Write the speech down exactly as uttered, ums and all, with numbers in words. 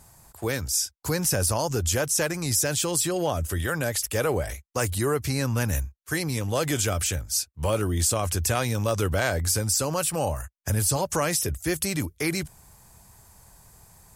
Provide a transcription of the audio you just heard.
Quince. Quince has all the jet-setting essentials you'll want for your next getaway, like European linen, premium luggage options, buttery soft Italian leather bags, and so much more. And it's all priced at fifty to eighty